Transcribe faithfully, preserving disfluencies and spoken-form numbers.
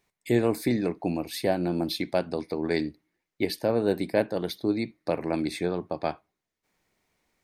Era el fill del comerciant emancipat del taulell i estava dedicat a l'estudi per l'ambició del papà.